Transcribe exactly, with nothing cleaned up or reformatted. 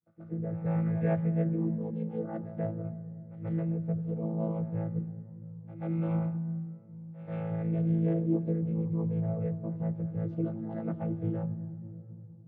إذا كان جاحدا لوجود الإرادة سابقا أما يفسر الله ثابت أما الذي يقر بوجودها ويتركها تتناسلا على محل خلاف